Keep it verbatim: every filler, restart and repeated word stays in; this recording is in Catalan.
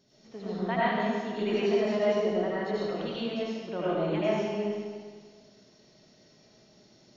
muntanyes i diverses espècies de plantes orquídies, bromeliàcies.